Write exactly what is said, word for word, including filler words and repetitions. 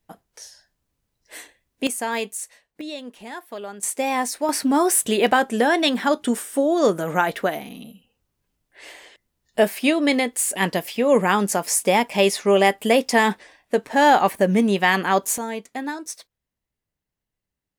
But besides, being careful on stairs was mostly about learning how to fall the right way. A few minutes and a few rounds of staircase roulette later, the purr of the minivan outside announced